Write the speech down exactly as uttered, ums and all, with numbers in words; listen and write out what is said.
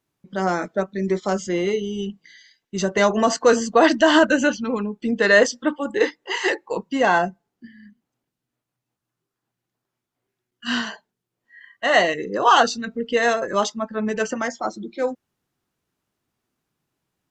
para para aprender a fazer e, e já tem algumas coisas guardadas no, no Pinterest para poder copiar. É, eu acho, né? Porque eu acho que o macramê deve ser mais fácil do que o.